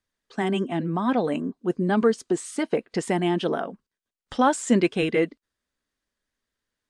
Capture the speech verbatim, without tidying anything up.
planning and modeling with numbers specific to San Angelo. Plus indicated